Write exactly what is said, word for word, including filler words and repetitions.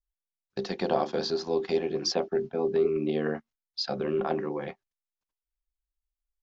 The ticket office is located in separate building near Southern Underway.